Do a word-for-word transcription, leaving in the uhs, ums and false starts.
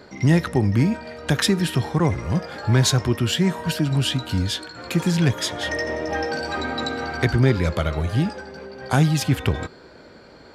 Μια εκπομπή ταξίδι στο χρόνο μέσα από τους ήχους της μουσικής και της λέξης. Επιμέλεια παραγωγή Άγης Γυφτό.